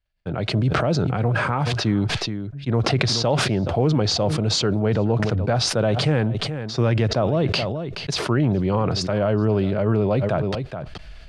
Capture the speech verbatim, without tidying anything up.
And I can be present. I don't have to, to, you know, take a selfie and pose myself in a certain way to look the best that I can so that I get that like. It's freeing, to be honest. I, I really, I really like that.